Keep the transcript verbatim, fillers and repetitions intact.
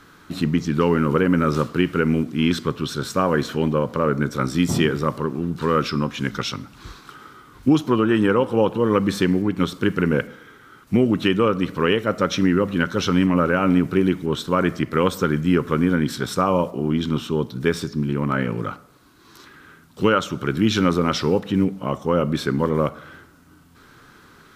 će biti dovoljno vremena za pripremu i isplatu sredstava iz fondova pravedne tranzicije za u proračun općine Kršan. Uz produljenje rokova otvorila bi se i mogućnost pripreme moguće i dodatnih projekata, čime bi općina Kršan imala realniju priliku ostvariti preostali dio planiranih sredstava u iznosu od deset milijuna eura, koja su predviđena za našu općinu, a koja bi se morala